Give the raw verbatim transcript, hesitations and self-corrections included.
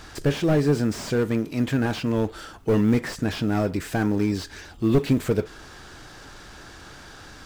specializes in serving international or mixed nationality families looking for the